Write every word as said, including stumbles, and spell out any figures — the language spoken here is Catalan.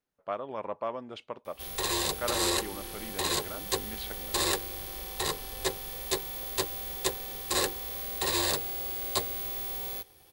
El pare l'arrapava en despertar-se, però encara patia una ferida més gran i més sagnant.